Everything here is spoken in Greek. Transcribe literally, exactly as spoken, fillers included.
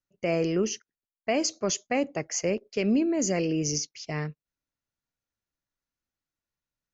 Επιτέλους πες πως πέταξε και μη με ζαλίζεις πια.